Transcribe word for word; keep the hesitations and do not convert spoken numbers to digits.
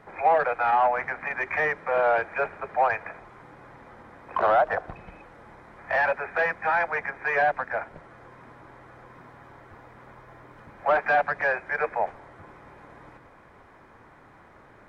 Florida now. We can see the Cape uh, just the point. Roger. And at the same time, we can see Africa. West Africa is beautiful.